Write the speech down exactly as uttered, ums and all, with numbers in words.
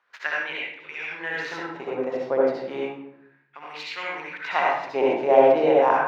That minute we have no sympathy with this point of view, and we strongly protest against the idea that